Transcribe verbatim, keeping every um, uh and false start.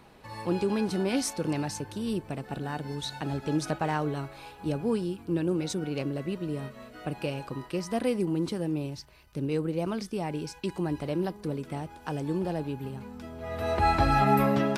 Un diumenge més tornem a ser aquí per a parlar-vos en el temps de paraula i avui no només obrirem la Bíblia, perquè, com que és darrer diumenge de mes, també obrirem els diaris i comentarem l'actualitat a la llum de la Bíblia.